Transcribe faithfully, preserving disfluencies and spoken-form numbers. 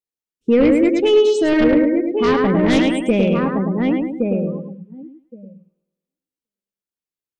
Here is your change, sir. Have a nice day. Have a nice day.